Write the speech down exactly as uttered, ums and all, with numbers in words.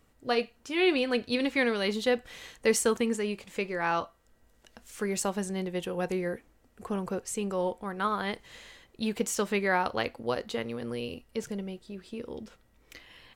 Like, do you know what I mean? Like, even if you're in a relationship, there's still things that you can figure out for yourself as an individual, whether you're quote unquote single or not. You could still figure out like what genuinely is going to make you healed.